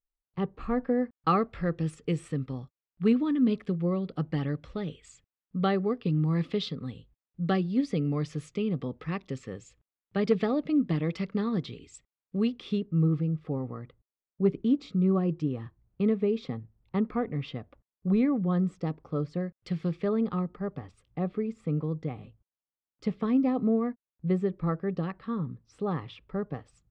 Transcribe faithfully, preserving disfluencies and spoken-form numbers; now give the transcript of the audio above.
At Parker, our purpose is simple. We want to make the world a better place by working more efficiently, by using more sustainable practices, by developing better technologies. We keep moving forward. With each new idea, innovation, and partnership, we're one step closer to fulfilling our purpose every single day. To find out more, visit parker dot com slash purpose.